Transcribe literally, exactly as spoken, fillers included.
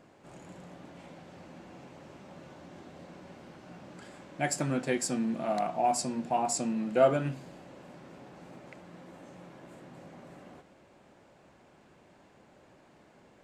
Next I'm going to take some uh, Awesome Possum dubbin.